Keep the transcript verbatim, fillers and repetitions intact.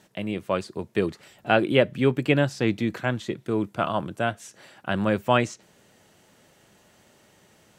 any advice or build. Uh, yeah, you're a beginner, so do clan ship build per Artmadas. And my advice,